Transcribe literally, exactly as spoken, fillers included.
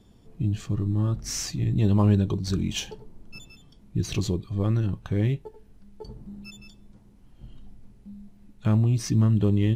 Informacje... Nie no, mam jednak odzylicz. Jest rozładowany, ok. Amunicji mam do niej